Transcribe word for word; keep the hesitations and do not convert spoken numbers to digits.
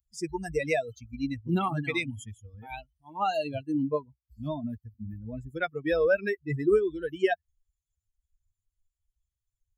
se pongan de aliados, chiquilines, porque no, no, no queremos eso. ¿eh? Ah, vamos a divertirnos un poco. No, no, este es tremendo. Bueno, si fuera apropiado verle, desde luego que lo haría.